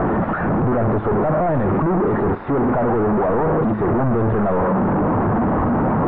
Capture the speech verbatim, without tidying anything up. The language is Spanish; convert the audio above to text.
Durante su etapa en el club ejerció el cargo de jugador y segundo entrenador.